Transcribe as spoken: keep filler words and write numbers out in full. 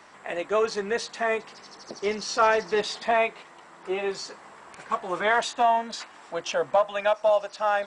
and it goes in this tank. Inside this tank is a couple of air stones, which are bubbling up all the time.